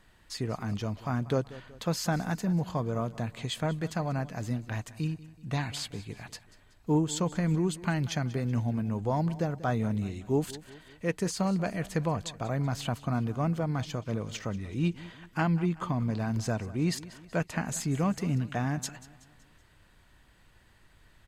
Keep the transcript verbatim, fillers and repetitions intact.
زیرا انجام خواهند داد تا صنعت مخابرات در کشور بتواند از این قطعی درس بگیرد. او صبح امروز پنجشنبه نهم نوامبر در بیانیه‌ای گفت اتصال و ارتباط برای مصرف کنندگان و مشاغل استرالیایی امری کاملا ضروری است و تأثیرات این قطع